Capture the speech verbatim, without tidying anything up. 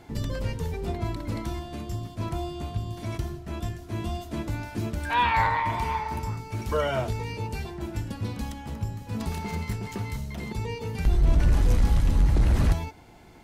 Ah! Bruh.